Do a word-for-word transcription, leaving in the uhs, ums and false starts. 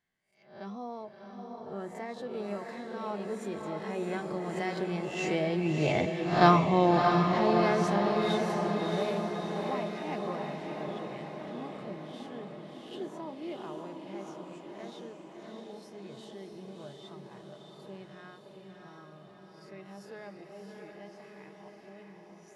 然后我在这边有看到一个姐姐，她一样跟我在这边学语言，然后她应该相当于是从国内外派过来学的这边，他们可能是制造业吧，我也不太清楚，但是他们公司也是英文上班的，所以她，嗯，所以她虽然不会日语，但是还好，因为他们公司